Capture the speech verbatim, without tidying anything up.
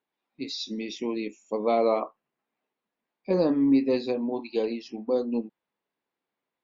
Isem-is ur iffeḍ ara alammi d azamul gar izumal n umdan.